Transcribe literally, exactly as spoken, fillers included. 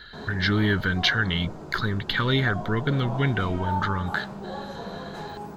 Julia Venturney claimed Kelly had broken the window when drunk.